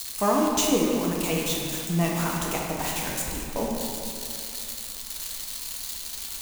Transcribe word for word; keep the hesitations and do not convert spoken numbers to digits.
For I too, on occasion, know how to get the better of people.